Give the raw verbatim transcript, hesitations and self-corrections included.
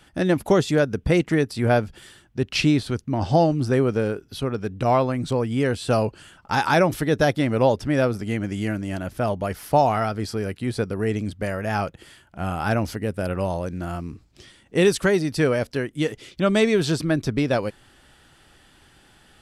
And, of course, you had the Patriots. You have the Chiefs with Mahomes. They were the sort of the darlings all year. So I, I don't forget that game at all. To me, that was the game of the year in the N F L by far. Obviously, like you said, the ratings bear it out. Uh, I don't forget that at all. And um, it is crazy, too. After you, you know, maybe it was just meant to be that way.